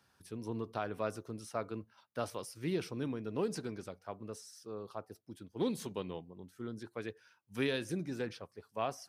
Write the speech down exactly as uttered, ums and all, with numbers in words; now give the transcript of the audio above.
sondern teilweise können sie sagen, das, was wir schon immer in den neunzigern gesagt haben, das äh, hat jetzt Putin von uns übernommen und fühlen sich quasi, wir sind gesellschaftlich was,